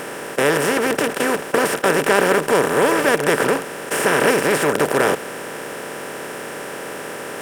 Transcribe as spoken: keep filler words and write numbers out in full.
LGBTQ plus अधिकारहरूको rollback देख्नु साह्रै रिस उठ्दो कुरा हो।